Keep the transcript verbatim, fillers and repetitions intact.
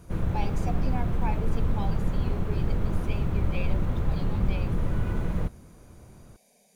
By accepting our privacy policy, you agree that we save your data for twenty-one days.